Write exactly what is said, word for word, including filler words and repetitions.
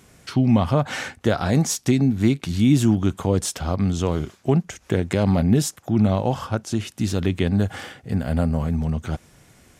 Schuhmacher, der einst den Weg Jesu gekreuzt haben soll. Und der Germanist Gunnar Och hat sich dieser Legende in einer neuen Monographie